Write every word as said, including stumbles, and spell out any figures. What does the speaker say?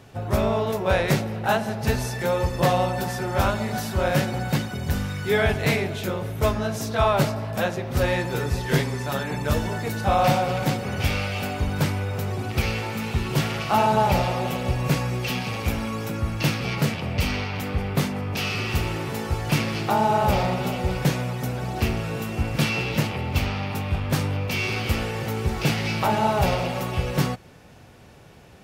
Roll away as a disco ball goes around you sway. You're an angel from the stars as you play those strings on your noble guitar. Ah. Ah. Ah.